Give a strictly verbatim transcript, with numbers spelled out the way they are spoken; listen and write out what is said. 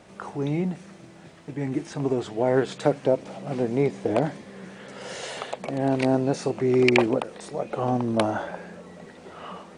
clean. Maybe I can get some of those wires tucked up underneath there. And then this will be what it's like on the